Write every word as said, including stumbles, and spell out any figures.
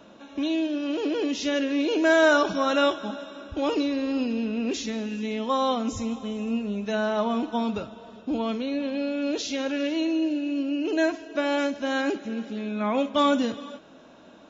مِن شَرِّ مَا خَلَقَ وَمِن شَرِّ غَاسِقٍ إِذَا وَقَبَ وَمِن شَرِّ النَّفَّاثَاتِ فِي الْعُقَدِ